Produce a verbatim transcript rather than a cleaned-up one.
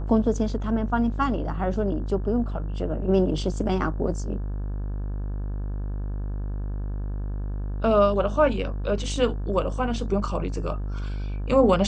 工作签是他们帮你办理的，还是说你就不用考虑这个，因为你是西班牙国籍？呃，我的话也呃，就是我的话呢是不用考虑这个，因为我呢